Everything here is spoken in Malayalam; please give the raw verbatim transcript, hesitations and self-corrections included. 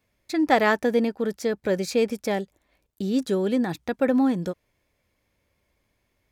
പെൻഷൻ തരാത്തതിനെക്കുറിച്ച് പ്രതിഷേധിച്ചാൽ ഈ ജോലി നഷ്ടപ്പെടുമോ എന്തോ.